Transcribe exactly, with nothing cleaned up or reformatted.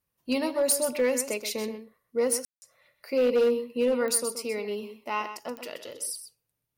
Universal jurisdiction risks creating universal tyranny, that of judges.